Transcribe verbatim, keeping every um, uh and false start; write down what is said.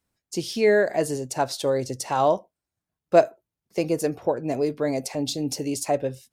to hear, as is a tough story to tell, but I think it's important that we bring attention to these type of